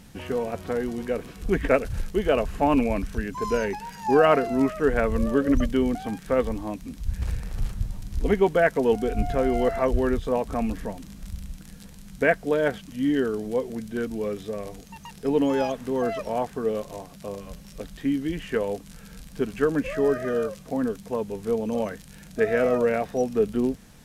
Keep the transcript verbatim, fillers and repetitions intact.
Show, I tell you, we got we got a, we got a fun one for you today. We're out at Rooster Heaven. We're going to be doing some pheasant hunting. Let me go back a little bit and tell you where how where this is all coming from. Back last year, what we did was uh, Illinois Outdoors offered a, a, a T V show to the German Shorthair Pointer Club of Illinois. They had a raffle to do